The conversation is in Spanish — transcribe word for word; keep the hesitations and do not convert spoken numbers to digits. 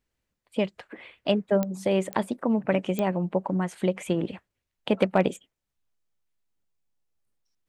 ¿cierto? Entonces, así como para que se haga un poco más flexible. ¿Qué te parece?